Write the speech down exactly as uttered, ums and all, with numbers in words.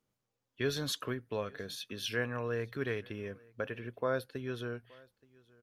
Using script blockers is generally a good idea, but it requires the user